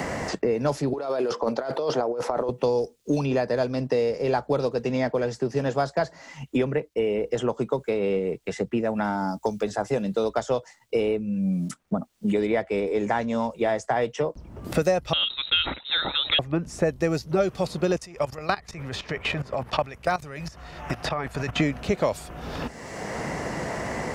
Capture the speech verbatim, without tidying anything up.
eh, no figuraba en los contratos, la UEFA ha roto unilateralmente el acuerdo que tenía con las instituciones vascas y, hombre, eh, es lógico que, que se pida una compensación. En todo caso, eh, bueno, yo diría que el daño ya está hecho. For their part, the government said there was no possibility of relaxing restrictions on public gatherings in time for the June kickoff.